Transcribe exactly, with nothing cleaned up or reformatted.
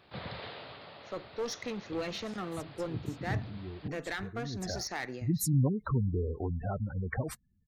Factors que influeixen en la quantitat de trampes necessàries.